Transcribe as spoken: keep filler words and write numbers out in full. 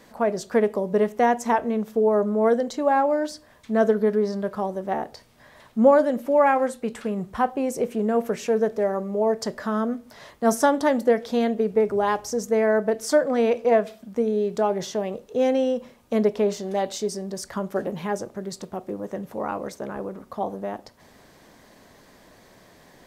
quite as critical. But if that's happening for more than two hours, another good reason to call the vet. More than four hours between puppies, if you know for sure that there are more to come. Now, sometimes there can be big lapses there, but certainly if the dog is showing any indication that she's in discomfort and hasn't produced a puppy within four hours, then I would call the vet.